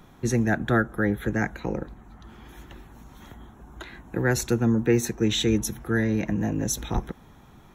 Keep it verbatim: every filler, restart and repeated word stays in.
using that dark gray for that color. The rest of them are basically shades of gray and then this pop